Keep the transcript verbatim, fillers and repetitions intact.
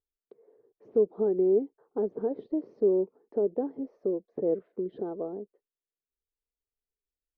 صبحانه از هشت صبح تا ده صبح سرو می شود.